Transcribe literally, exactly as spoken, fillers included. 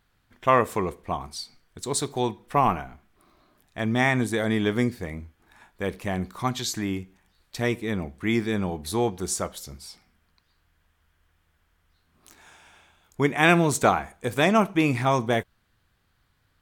chlorophyll of plants. It's also called prana. And man is the only living thing that can consciously take in or breathe in or absorb this substance. When animals die, if they're not being held back